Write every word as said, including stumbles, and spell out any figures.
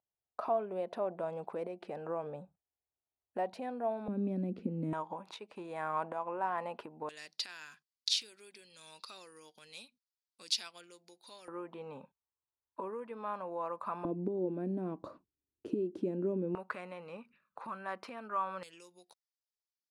Kol lwette odonyo kwede i kin Romi. Latin romo ma mine ki nego ci ki yango dok lane ki bolo ata ci orudo nongo ka oruko ni ocako lubo kor orudi ni. Orudi man owoto ka mabor manok ki i kin Romi mukene ni kun latin romo ni lubo